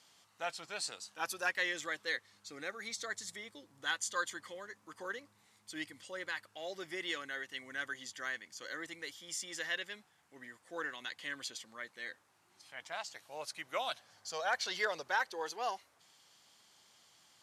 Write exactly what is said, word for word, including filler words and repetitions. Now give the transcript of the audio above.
That's what this is. That's what that guy is right there. So whenever he starts his vehicle, that starts record recording, so he can play back all the video and everything whenever he's driving. So everything that he sees ahead of him will be recorded on that camera system right there. Fantastic. Well, let's keep going. So actually here on the back door as well,